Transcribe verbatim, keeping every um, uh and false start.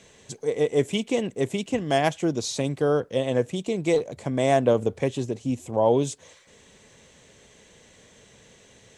If he can, if he can master the sinker, and if he can get a command of the pitches that he throws,